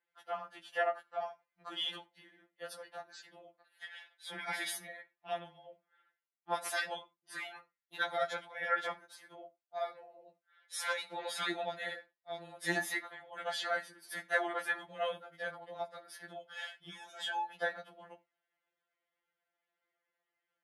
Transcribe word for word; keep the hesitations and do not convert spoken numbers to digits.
普段的キャラクター、グリードっていうやつがいたんですけど、それがですね、あの、まあ、最後、全員いなくなっちゃうとかやられちゃうんですけど、あの、最後の最後まで、あの、全世界を俺が支配する、絶対俺が全部もらうんだみたいなことがあったんですけど、友情みたいなところ、